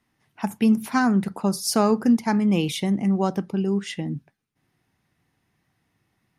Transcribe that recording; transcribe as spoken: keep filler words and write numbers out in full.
have been found to cause soil contamination and water pollution.